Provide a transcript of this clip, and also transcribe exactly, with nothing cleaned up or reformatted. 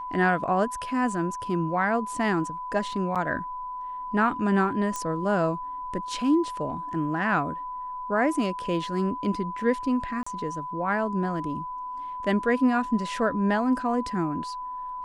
and out of all its chasms came wild sounds of gushing water, not monotonous or low, but changeful and loud, rising occasionally into drifting passages of wild melody, then breaking off into short melancholy tones,